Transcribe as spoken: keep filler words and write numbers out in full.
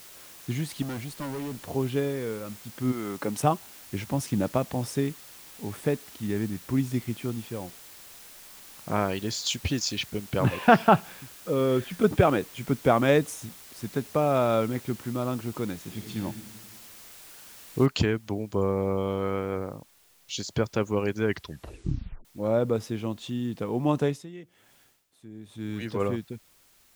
C'est juste qu'il m'a juste envoyé le projet euh, un petit peu euh, comme ça, et je pense qu'il n'a pas pensé au fait qu'il y avait des polices d'écriture différentes. Ah, il est stupide si je peux me permettre. euh, tu peux te permettre, tu peux te permettre. C'est peut-être pas le mec le plus malin que je connaisse, effectivement. Ok, bon bah, j'espère t'avoir aidé avec ton. Ouais, bah c'est gentil. T'as- Au moins t'as essayé. C'est, c'est- Oui, t'as voilà. fait, t'as-